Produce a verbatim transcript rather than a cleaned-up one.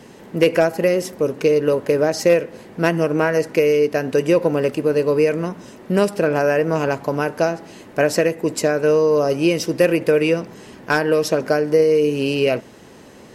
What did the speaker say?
de Cáceres, porque lo que va a ser más normal es que tanto yo como el equipo de gobierno nos trasladaremos a las comarcas para ser escuchados allí en su territorio a los alcaldes y al